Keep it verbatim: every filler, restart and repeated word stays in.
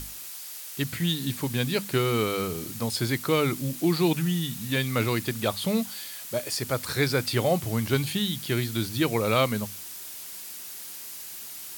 Et puis, il faut bien dire que euh, dans ces écoles où aujourd'hui il y a une majorité de garçons, bah, c'est pas très attirant pour une jeune fille qui risque de se dire « Oh là là, mais non ».